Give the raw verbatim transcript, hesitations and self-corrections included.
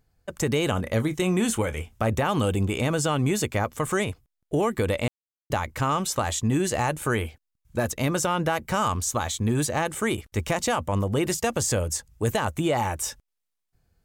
Up to date on everything newsworthy by downloading the Amazon Music app for free or go to amazon.com slash news ad free. That's amazon.com slash news ad free to catch up on the latest episodes without the ads.